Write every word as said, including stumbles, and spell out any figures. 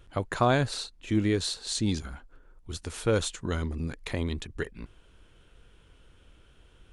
how Caius Julius Caesar was the first Roman that came into Britain.